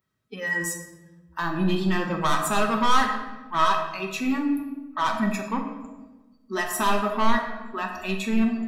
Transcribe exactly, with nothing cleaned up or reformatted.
is um, you need to know the right side of the heart, right atrium, right ventricle, left side of the heart, left atrium,